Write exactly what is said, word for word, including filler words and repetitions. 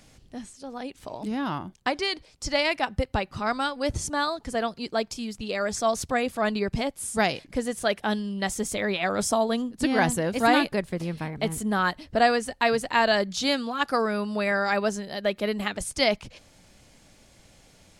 That's delightful. Yeah. I did. Today I got bit by karma with smell because I don't u- like to use the aerosol spray for under your pits. Right. Because it's like unnecessary aerosoling. It's yeah. aggressive. It's right? not good for the environment. It's not. But I was I was at a gym locker room where I wasn't, like, I didn't have a stick.